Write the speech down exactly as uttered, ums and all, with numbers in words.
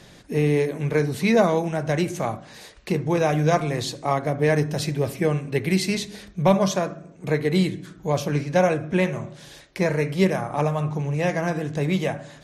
eh, reducida o una tarifa que pueda ayudarles a capear esta situación de crisis. Vamos a requerir o a solicitar al Pleno que requiera a la Mancomunidad de Canales del Taivilla